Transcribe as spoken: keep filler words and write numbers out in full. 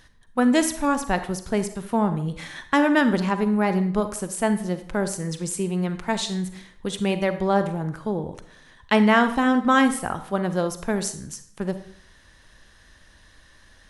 When this prospect was placed before me, I remembered having read in books of sensitive persons receiving impressions which made their blood run cold. I now found myself one of those persons, for the